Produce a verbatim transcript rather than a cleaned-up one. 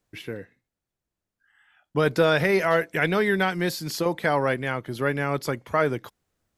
For sure. But uh, hey, our, I know you're not missing SoCal right now because right now it's like probably the